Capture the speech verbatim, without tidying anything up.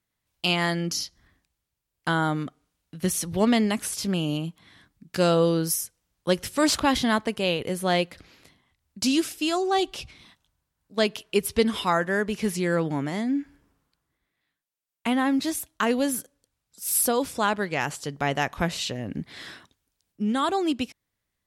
And um, this woman next to me goes, like, the first question out the gate is like, do you feel like like it's been harder because you're a woman? And I'm just, I was so flabbergasted by that question. Not only because